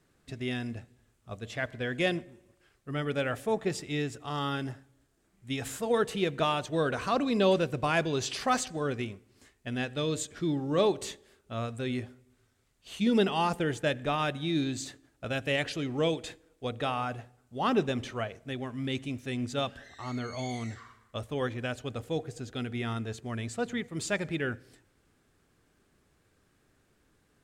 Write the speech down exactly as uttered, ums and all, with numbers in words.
to the end of the chapter there. Again, remember that our focus is on the authority of God's Word. How do we know that the Bible is trustworthy and that those who wrote, uh, the human authors that God used, uh, that they actually wrote what God wanted them to write? They weren't making things up on their own authority. That's what the focus is going to be on this morning. So let's read from Second Peter